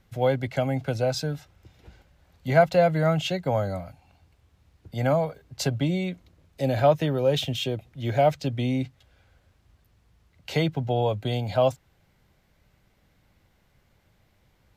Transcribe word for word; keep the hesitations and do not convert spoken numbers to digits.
avoid becoming possessive, you have to have your own shit going on. You know, to be in a healthy relationship, you have to be capable of being healthy.